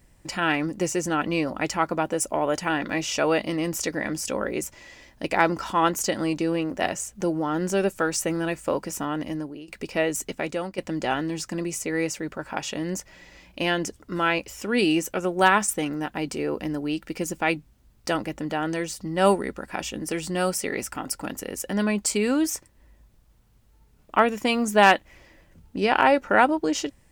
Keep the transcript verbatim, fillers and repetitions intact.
time. This is not new. I talk about this all the time. I show it in Instagram stories. Like, I'm constantly doing this. The ones are the first thing that I focus on in the week, because if I don't get them done, there's going to be serious repercussions. And my threes are the last thing that I do in the week, because if I don't get them done, there's no repercussions. There's no serious consequences. And then my twos are the things that, yeah, I probably should